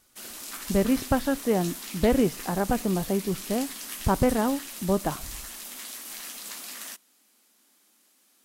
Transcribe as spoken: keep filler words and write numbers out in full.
Berriz pasatzean berriz harrapatzen bazaituzte, paper hau bota.